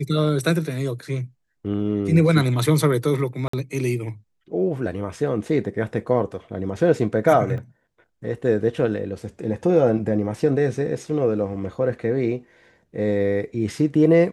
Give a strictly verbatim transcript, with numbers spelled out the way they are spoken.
Está, está entretenido, sí. Tiene Mm, buena sí. animación, sobre todo es lo que más le- he leído. Uf, la animación, sí, te quedaste corto. La animación es impecable. Este, de hecho, el, los est- el estudio de, de animación de ese es uno de los mejores que vi. Eh, y sí tiene